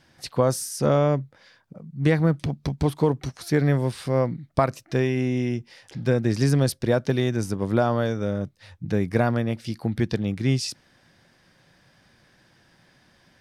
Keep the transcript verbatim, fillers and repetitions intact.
клас а, бяхме по-скоро фокусирани в а, партията и да, да излизаме с приятели, да забавляваме, да, да играме някакви компютърни игри.